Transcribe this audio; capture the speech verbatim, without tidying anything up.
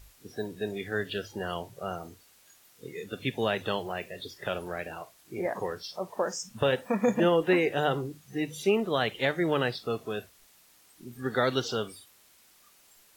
than, than we heard just now. Um, the people I don't like, I just cut them right out. Yeah, of course. Of course. But no, they. Um, it seemed like everyone I spoke with, regardless of